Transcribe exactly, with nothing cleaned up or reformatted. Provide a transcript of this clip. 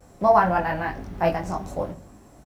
เมื่อวันวันนั้นอะไปกันสองคน